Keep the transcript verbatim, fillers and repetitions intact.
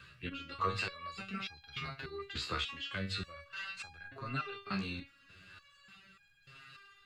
Wiem, że do końca ona zapraszał też na te uroczystości mieszkańców, a zabrakło, no ale pani